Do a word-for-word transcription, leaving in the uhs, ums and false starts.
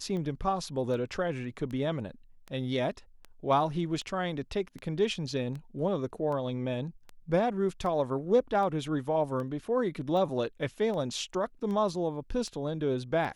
seemed impossible that a tragedy could be imminent. And yet, while he was trying to take the conditions in, one of the quarreling men, Bad Rufe Tolliver, whipped out his revolver, and before he could level it, a Phelan struck the muzzle of a pistol into his back.